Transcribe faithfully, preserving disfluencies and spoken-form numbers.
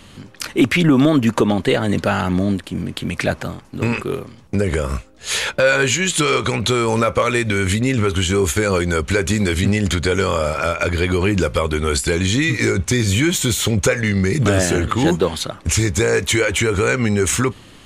Et puis le monde du commentaire n'est pas un monde qui, qui m'éclate. Hein. Donc, mmh. euh... D'accord. Euh, juste euh, quand euh, on a parlé de vinyle, parce que j'ai offert une platine de vinyle tout à l'heure à, à, à Grégory de la part de Nostalgie, euh, tes yeux se sont allumés d'un ouais, seul coup. J'adore ça. C'était, tu as, tu as quand même une flop.